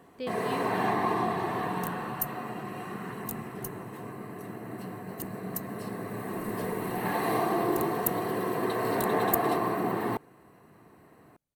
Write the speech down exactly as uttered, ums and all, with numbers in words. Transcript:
Did you